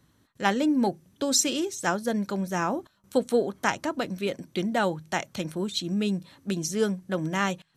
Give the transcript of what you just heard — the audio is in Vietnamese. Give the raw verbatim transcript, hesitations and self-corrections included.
là linh mục, tu sĩ, giáo dân Công giáo, phục vụ tại các bệnh viện tuyến đầu tại thành phố Hồ Chí Minh, Bình Dương, Đồng Nai